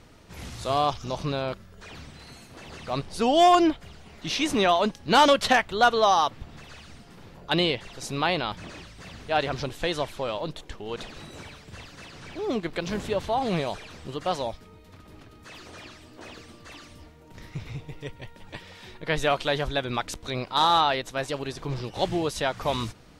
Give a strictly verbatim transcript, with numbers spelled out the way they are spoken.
So, noch eine... Gamzon! Die schießen ja und Nanotech Level Up! Ah ne, das sind meiner. Ja, die haben schon Phaserfeuer und tot. Hm, gibt ganz schön viel Erfahrung hier. Umso besser. Da kann ich sie auch gleich auf Level Max bringen. Ah, jetzt weiß ich ja, wo diese komischen Robos herkommen.